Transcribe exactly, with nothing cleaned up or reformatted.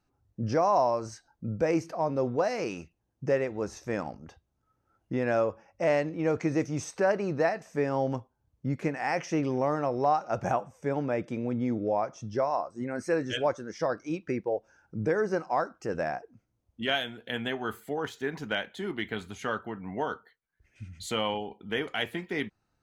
Jaws based on the way that it was filmed. You know, and, you know, because if you study that film, you can actually learn a lot about filmmaking when you watch Jaws. You know, instead of just and, watching the shark eat people, there's an art to that. Yeah, and, and they were forced into that, too, because the shark wouldn't work. So they, I think they